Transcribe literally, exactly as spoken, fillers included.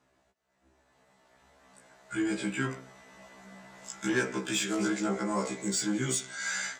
Привет, YouTube. Привет подписчикам, зрителям канала TechNews Reviews.